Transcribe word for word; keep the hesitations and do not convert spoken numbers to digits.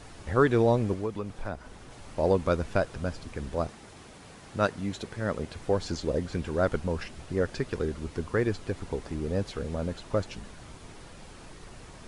I hurried along the woodland path, followed by the fat domestic in black. Not used apparently to force his legs into rapid motion, he articulated with the greatest difficulty in answering my next question.